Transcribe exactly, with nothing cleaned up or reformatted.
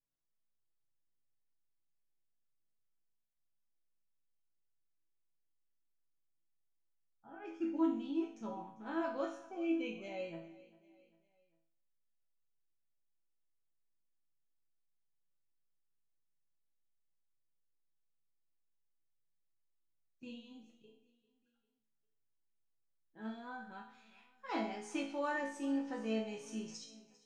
Ai, que bonito. Ah, gostei da ideia. Sim, sim. Aham. É, se for assim, fazer nesse estilo.